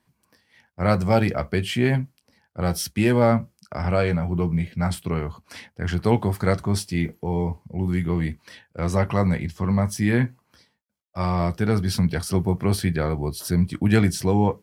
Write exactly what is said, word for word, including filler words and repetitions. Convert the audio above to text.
Rád varí a pečie, rád spieva a hraje na hudobných nástrojoch. Takže toľko v krátkosti o Ludvíkovi základné informácie. A teraz by som ťa chcel poprosiť, alebo chcem ti udeliť slovo,